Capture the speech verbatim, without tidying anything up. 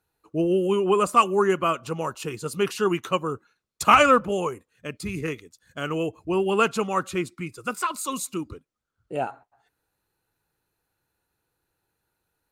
Well, well, well, let's not worry about Ja'Marr Chase. Let's make sure we cover Tyler Boyd and T. Higgins, and we'll we'll, we'll let Ja'Marr Chase beat us. That sounds so stupid. Yeah.